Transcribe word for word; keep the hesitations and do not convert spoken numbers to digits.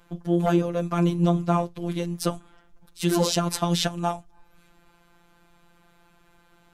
不会有人把你弄到多严重，就是小吵小闹。